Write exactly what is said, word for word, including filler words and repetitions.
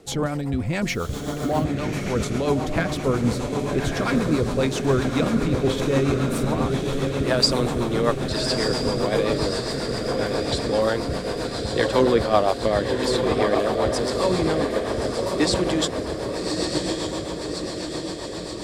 Surrounding New Hampshire, long known for its low tax burdens, it's trying to be a place where young people stay and thrive. You have someone from New York just here for a wedding or uh, exploring. They're totally caught off guard. They're just here and everyone says, oh, you know, this would do